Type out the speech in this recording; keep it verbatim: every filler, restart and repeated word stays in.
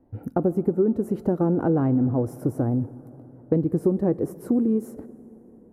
Aber sie gewöhnte sich daran, allein im Haus zu sein. Wenn die Gesundheit es zuließ,